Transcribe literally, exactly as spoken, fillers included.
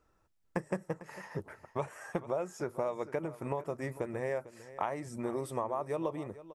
بس فبتكلم في النقطة دي، في ان هي عايز ندوس مع بعض، يلا بينا.